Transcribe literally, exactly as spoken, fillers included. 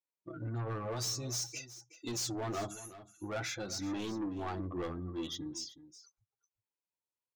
Novorossiysk is one of Russia's main wine growing regions.